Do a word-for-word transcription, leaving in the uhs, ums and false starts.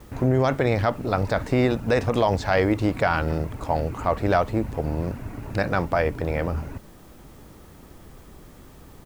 คุณวิวัฒน์เป็นไงครับหลังจากที่ได้ทดลองใช้วิธีการของคราวที่แล้วที่ผมแนะนำไปเป็นยังไงบ้างครับ